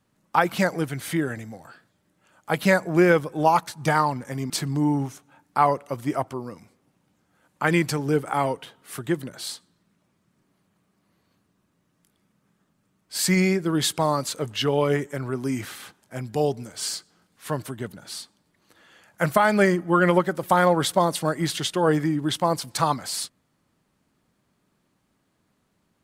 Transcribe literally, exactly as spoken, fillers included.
I can't live in fear anymore. I can't live locked down anymore to move out of the upper room. I need to live out forgiveness. See the response of joy and relief and boldness from forgiveness. And finally, we're going to look at the final response from our Easter story, the response of Thomas.